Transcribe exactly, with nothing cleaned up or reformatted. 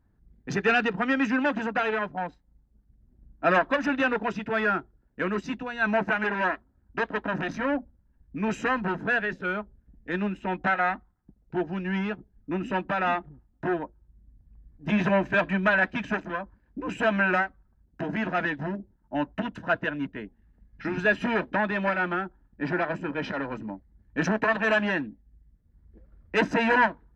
Et c'était l'un des premiers musulmans qui sont arrivés en France. Alors, comme je le dis à nos concitoyens et à nos citoyens montfermeillois d'autres confessions, nous sommes vos frères et sœurs et nous ne sommes pas là pour vous nuire, nous ne sommes pas là pour, disons, faire du mal à qui que ce soit. Nous sommes là pour vivre avec vous en toute fraternité. Je vous assure, tendez-moi la main et je la recevrai chaleureusement. Et je vous tendrai la mienne. Essayons